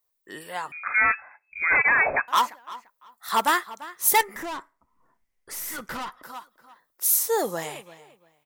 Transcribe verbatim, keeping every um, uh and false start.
两啊，好吧，三颗，四颗，刺猬